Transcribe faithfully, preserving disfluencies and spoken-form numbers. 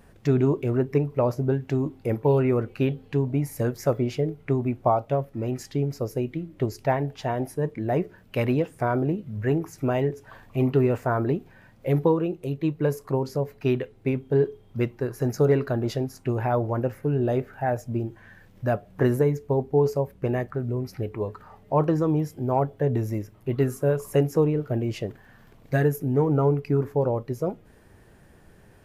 to do everything possible to empower your kid to be self-sufficient, to be part of mainstream society, to stand chance at life, career, family, bring smiles into your family, empowering eighty plus crores of kid people with sensorial conditions to have wonderful life has been the precise purpose of Pinnacle Blooms Network. Autism is not a disease, it is a sensorial condition. There is no known cure for autism.